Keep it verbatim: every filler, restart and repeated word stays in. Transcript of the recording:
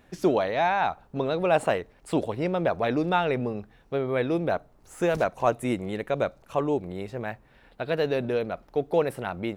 สวยอ่ะมึงแล้วเวลาใส่สูทของที่มันแบบวัยรุ่นมากเลยมึงมันเป็นวัยรุ่นแบบเสื้อแบบคอจีนอย่างนี้แล้วก็แบบเข้ารูปอย่างนี้ใช่ไหมแล้วก็จะเดินเดินแบบโก้ๆในสนามบิน